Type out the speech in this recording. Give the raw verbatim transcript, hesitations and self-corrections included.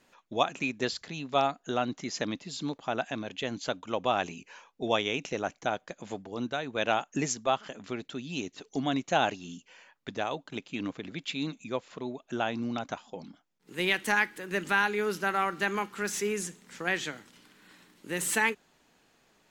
Waqt li jiddeskriva l-antisemitiżmu bħala emerġenza globali huwa jgħid li l-attakk f'Bundi wera l-isbaħ virtujiet umanitarji b'dawk li kienu fil-viċin joffru l-għajnuna tagħhom. They attacked the values that our democracies treasure. The